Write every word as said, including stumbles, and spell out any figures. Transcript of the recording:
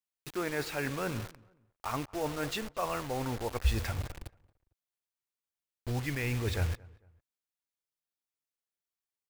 그리스도인의 삶은 안고 없는 찐빵을 먹는 것과 비슷합니다. 목이 메인 거잖아요.